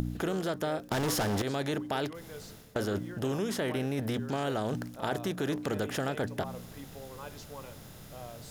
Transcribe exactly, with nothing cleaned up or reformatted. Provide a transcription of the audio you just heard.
विक्रम जाता आनी सांजे मागीर पालखी वाजत दोनूय सायडींनी दीपमाळ लावन आरती करीत प्रदक्षिणा काडटा.